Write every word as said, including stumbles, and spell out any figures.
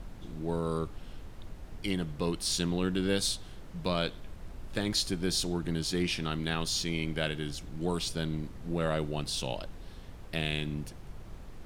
were in a boat similar to this, but thanks to this organization, I'm now seeing that it is worse than where I once saw it. And